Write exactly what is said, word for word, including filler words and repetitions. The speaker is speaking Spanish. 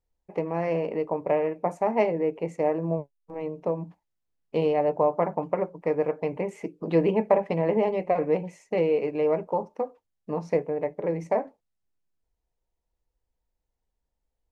el tema de, de comprar el pasaje, de que sea el mo- momento eh, adecuado para comprarlo, porque de repente si- yo dije para finales de año y tal vez se eleva el costo, no sé, tendría que revisar.